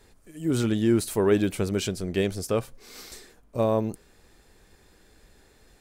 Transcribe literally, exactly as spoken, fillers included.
usually used for radio transmissions and games and stuff. Um,